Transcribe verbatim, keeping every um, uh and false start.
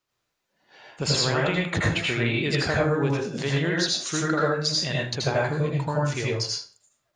The surrounding country is covered with vineyards, fruit gardens, and tobacco and cornfields.